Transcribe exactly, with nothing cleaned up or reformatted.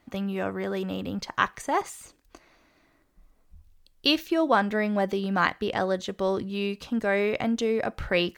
thing you're really needing to access. If you're wondering whether you might be eligible, you can go and do a pre